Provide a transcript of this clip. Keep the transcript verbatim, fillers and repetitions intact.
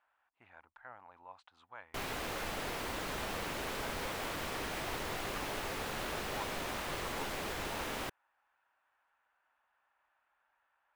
He had apparently lost his way.